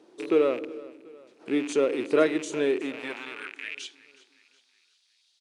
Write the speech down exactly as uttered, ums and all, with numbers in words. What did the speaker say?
Priča i tragične i dirljive priče.